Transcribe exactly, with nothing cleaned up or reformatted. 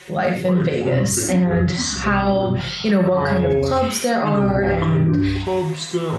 life in Vegas and how, you know, what kind of clubs there are and